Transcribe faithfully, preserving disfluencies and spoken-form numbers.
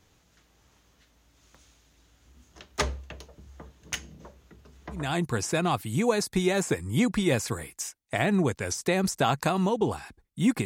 nine percent off U S P S and U P S rates. And with the Stamps dot com mobile app, you can